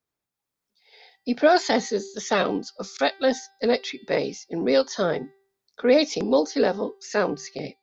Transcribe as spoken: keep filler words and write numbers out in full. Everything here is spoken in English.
He processes the sounds of fretless electric bass in real time, creating multi-level soundscape.